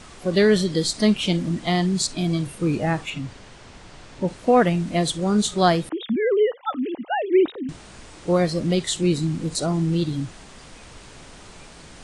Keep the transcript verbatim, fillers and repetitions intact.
for there is a distinction in ends and in free action, according as one's life or as it makes reason its own medium.